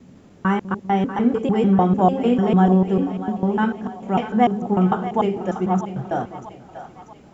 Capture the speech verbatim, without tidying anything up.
I am waiting for a money to come from the hospital.